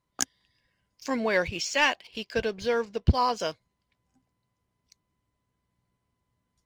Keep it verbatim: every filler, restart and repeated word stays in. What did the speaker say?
From where he sat he could observe the plaza.